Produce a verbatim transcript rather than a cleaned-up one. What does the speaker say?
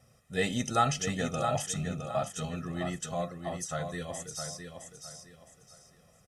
They eat lunch they together eat lunch often, together but don't really talk really outside, talk the office. outside the office.